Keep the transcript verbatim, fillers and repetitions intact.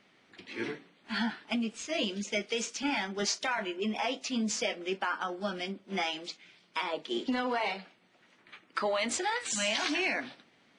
Computer? Uh, and it seems that this town was started in eighteen seventy by a woman named Aggie. No way. Coincidence? Well, here.